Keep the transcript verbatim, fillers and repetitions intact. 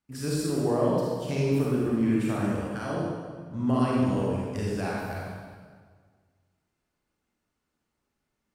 exists in the world came from the Bermuda Triangle. How mind-blowing is that fact?